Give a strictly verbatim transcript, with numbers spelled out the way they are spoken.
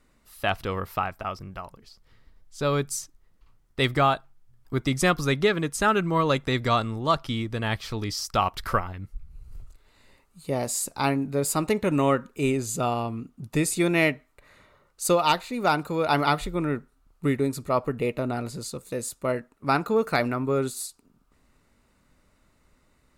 theft over five thousand dollars. So it's, they've got, with the examples they've given, it sounded more like they've gotten lucky than actually stopped crime. Yes, and there's something to note is um, this unit, so actually Vancouver, I'm actually going to be doing some proper data analysis of this, but Vancouver crime numbers